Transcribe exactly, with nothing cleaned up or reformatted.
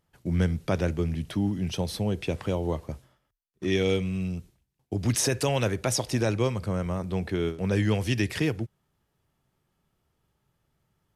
ou même pas d'album du tout, une chanson et puis après au revoir, quoi. Et euh, au bout de sept ans, on n'avait pas sorti d'album quand même, hein, donc euh, on a eu envie d'écrire beaucoup.